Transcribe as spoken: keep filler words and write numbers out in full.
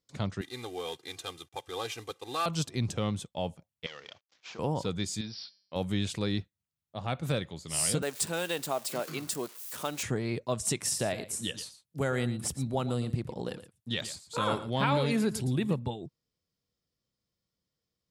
country in the world in terms of population, but the largest in terms of area. Sure. So this is obviously a hypothetical scenario. So they've turned Antarctica into a country of six states. Yes. Wherein one million people live. Yes. So ah, one how million- is it livable?